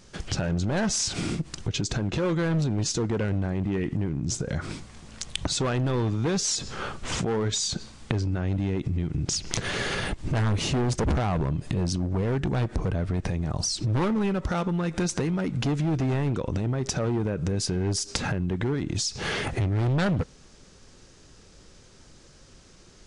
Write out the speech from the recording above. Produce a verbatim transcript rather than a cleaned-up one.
times mass, which is ten kilograms, and we still get our ninety-eight newtons there. So I know this force is ninety-eight newtons. Now here's the problem, is where do I put everything else? Normally in a problem like this, they might give you the angle. They might tell you that this is ten degrees. And remember,